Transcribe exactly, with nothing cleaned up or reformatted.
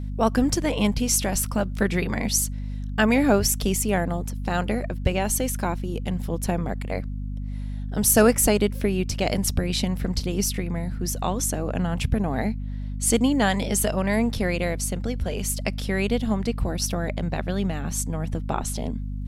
Welcome to the Anti-Stress Club for Dreamers. I'm your host, Casey Arnold, founder of Big Ass Ice Coffee and full-time marketer. I'm so excited for you to get inspiration from today's dreamer, who's also an entrepreneur. Sydney Nunn is the owner and curator of Simply Placed, a curated home decor store in Beverly, Mass, north of Boston.